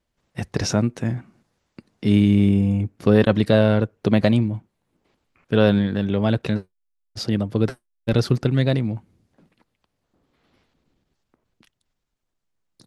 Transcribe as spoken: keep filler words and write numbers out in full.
estresante y poder aplicar tu mecanismo. Pero en- en lo malo es que en el sueño tampoco te te resulta el mecanismo.